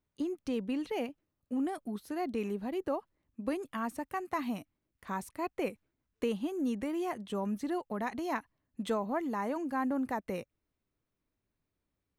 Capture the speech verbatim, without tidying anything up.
ᱤᱧ ᱴᱮᱵᱤᱞ ᱨᱮ ᱩᱱᱟᱹᱜ ᱩᱥᱟᱹᱨᱟ ᱰᱮᱞᱤᱵᱷᱟᱨᱤ ᱫᱚ ᱵᱟᱹᱧ ᱟᱸᱥ ᱟᱠᱟᱱ ᱛᱟᱦᱮᱸ, ᱠᱷᱟᱥ ᱠᱟᱨᱛᱮ ᱛᱮᱦᱮᱧ ᱧᱤᱫᱟᱹ ᱨᱮᱭᱟᱜ ᱡᱚᱢᱡᱤᱨᱟᱹᱣ ᱚᱲᱟᱜ ᱨᱮᱭᱟᱜ ᱡᱚᱦᱚᱲ ᱞᱟᱭᱚᱝ ᱜᱟᱱᱰᱳᱱ ᱠᱟᱛᱮ ᱾